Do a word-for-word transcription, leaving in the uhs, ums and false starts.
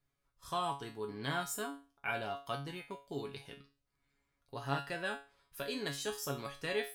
خاطب الناس على قدر عقولهم. وهكذا فإن الشخص المحترف